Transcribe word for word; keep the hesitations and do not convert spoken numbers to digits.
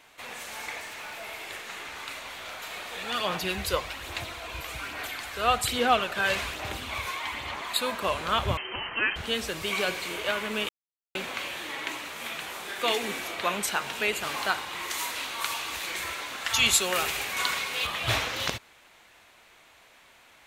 我们要往前走，走到七号的开出口，然后往天省地下街，要那边购物广场非常大，据说啦。